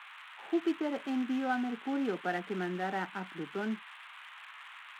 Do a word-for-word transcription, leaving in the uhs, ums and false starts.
Júpiter envió a Mercurio para que mandara a Plutón.